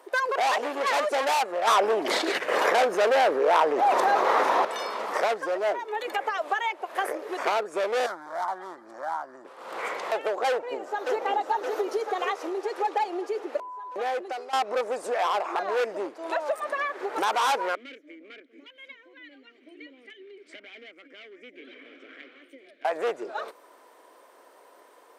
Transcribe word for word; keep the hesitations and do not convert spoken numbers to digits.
علي خمسة آلاف يا علي خمسة آلاف يا علي خمسة آلاف خمسة آلاف يا علي يا علي ثقيتي صليت على كم من جيت العشاء من جيت والداي من جيت لا يطلع بروفيسور ارحم ولدي بس ما بعرف ما بعرفنا مرتي مرتي سبع آلاف هكا وزيدي زيدي